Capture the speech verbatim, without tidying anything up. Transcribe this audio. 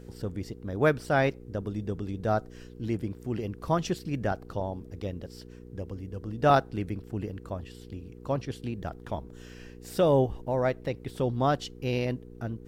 So visit my website, w w w dot living fully and consciously dot com. Again, that's w w w dot living fully and consciously consciously dot com. So, all right, thank you so much. And